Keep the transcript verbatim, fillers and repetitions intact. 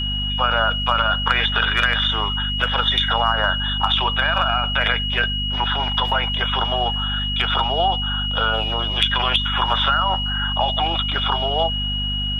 para, para, para este regresso da Francisca Laia à sua terra, à terra que, no fundo, também que a formou, que a formou uh, nos escalões de formação, ao clube que a formou,